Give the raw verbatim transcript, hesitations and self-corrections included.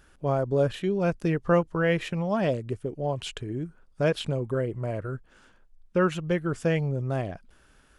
Why, bless you, let the appropriation lag if it wants to. That's no great matter. There's a bigger thing than that.